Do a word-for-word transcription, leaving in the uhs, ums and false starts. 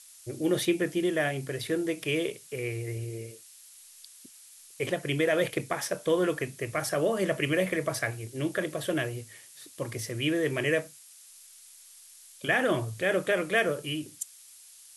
Uno siempre tiene la impresión de que eh, es la primera vez que pasa todo lo que te pasa a vos, es la primera vez que le pasa a alguien, nunca le pasó a nadie, porque se vive de manera, claro, claro, claro, claro, y